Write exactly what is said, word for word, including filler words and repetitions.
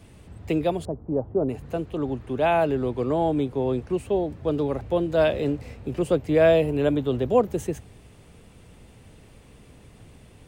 tengamos activaciones, tanto lo cultural, lo económico, incluso cuando corresponda, en incluso actividades en el ámbito del deporte, si es